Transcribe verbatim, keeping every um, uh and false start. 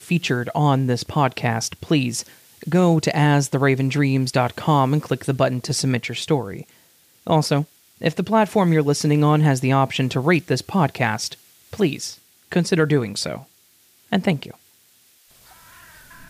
featured on this podcast, please go to as the raven dreams dot com and click the button to submit your story. Also, if the platform you're listening on has the option to rate this podcast, please consider doing so. And thank you.